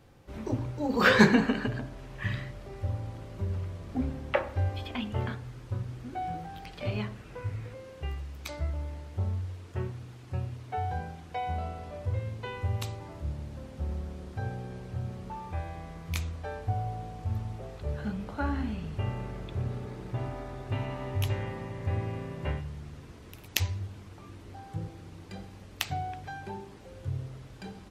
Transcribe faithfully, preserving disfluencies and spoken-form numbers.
Uh, uh. Cuci air ni ah. Cuci air ah.